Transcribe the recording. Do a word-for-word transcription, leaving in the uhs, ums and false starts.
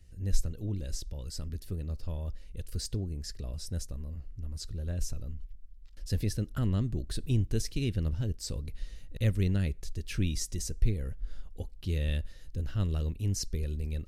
nästan oläsbar, så han blev tvungen att ha ett förstoringsglas nästan när man skulle läsa den. Sen finns det en annan bok som inte är skriven av Herzog, Every Night the Trees Disappear, och eh, den handlar om inspelningen